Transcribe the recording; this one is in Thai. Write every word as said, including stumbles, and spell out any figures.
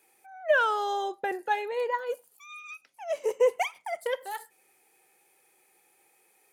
no เป็นไปไม่ได้